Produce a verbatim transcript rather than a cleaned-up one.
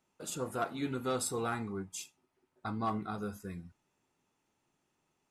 Much of that universal language, among other things.